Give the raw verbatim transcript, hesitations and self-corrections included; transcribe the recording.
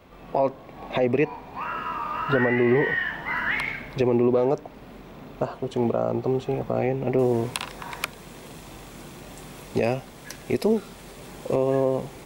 old hybrid zaman dulu, zaman dulu banget. Ah, kucing berantem sih, ngapain? Aduh. Ya, itu uh,